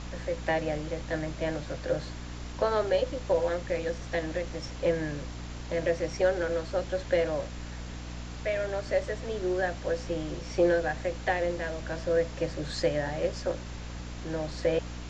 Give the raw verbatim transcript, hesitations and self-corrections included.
afectaría directamente a nosotros como México, aunque ellos están en, en, en recesión, no nosotros, pero pero no sé, esa es mi duda, pues si, si nos va a afectar en dado caso de que suceda eso, no sé.